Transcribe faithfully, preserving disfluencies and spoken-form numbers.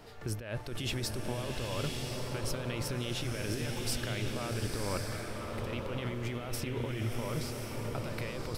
Zde totiž vystupoval Thor ve své nejsilnější verzi jako Sky Father Thor, který plně využívá sílu Odin Force a také je